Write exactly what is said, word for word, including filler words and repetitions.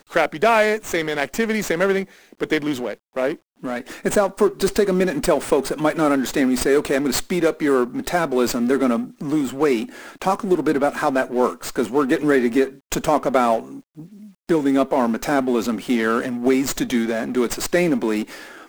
crappy diet, same inactivity, same everything, but they'd lose weight, right? Right. And Sal, for, just take a minute and tell folks that might not understand. When you say, okay, I'm going to speed up your metabolism, they're going to lose weight. Talk a little bit about how that works, because we're getting ready to get to talk about building up our metabolism here and ways to do that and do it sustainably.